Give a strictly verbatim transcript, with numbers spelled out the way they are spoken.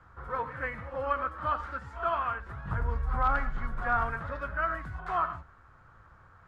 Profane form across the stars, I will grind you down until the very spot